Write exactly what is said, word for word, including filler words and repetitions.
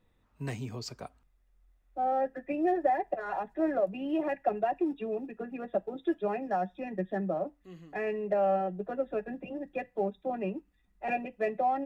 नहीं हो सका। Uh, the thing is that uh, after Lobby had come back in June because he was supposed to join last year in December, mm-hmm. and uh, because of certain things it kept postponing, and it went on